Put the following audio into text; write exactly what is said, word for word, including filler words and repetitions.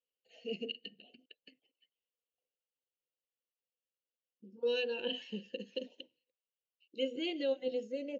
Voilà. Les aînés, on est les aînés